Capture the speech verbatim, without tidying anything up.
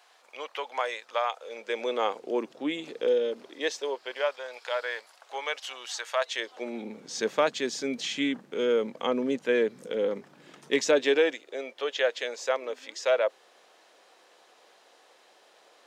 nu tocmai la îndemâna oricui. Este o perioadă în care comerțul se face cum se face, sunt și anumite exagerări în tot ceea ce înseamnă fixarea